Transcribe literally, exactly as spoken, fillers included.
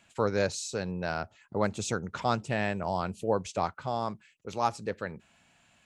for this. And uh, I went to certain content on Forbes dot com. There's lots of different